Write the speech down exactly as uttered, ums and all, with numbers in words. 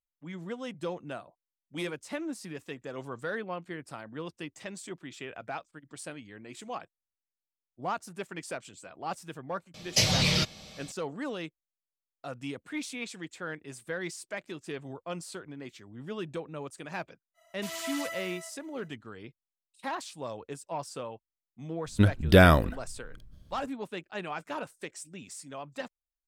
We really don't know. We have a tendency to think that over a very long period of time, real estate tends to appreciate about three percent a year nationwide. Lots of different exceptions to that, lots of different market conditions. And so really, uh, the appreciation return is very speculative or uncertain in nature. We really don't know what's going to happen. And to a similar degree, cash flow is also more speculative Down. and less certain. A lot of people think, I know, I've got a fixed lease. You know, I'm definitely